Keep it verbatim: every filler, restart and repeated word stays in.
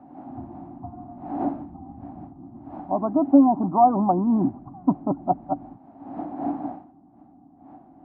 Well, it's a good thing I can drive on my knees.